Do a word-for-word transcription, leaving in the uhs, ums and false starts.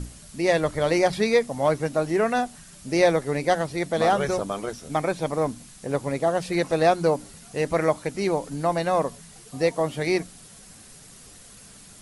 días en los que la Liga sigue, como hoy frente al Girona, días en los que Unicaja sigue peleando... Manresa, Manresa. Manresa, perdón. En los que Unicaja sigue peleando eh, por el objetivo no menor de conseguir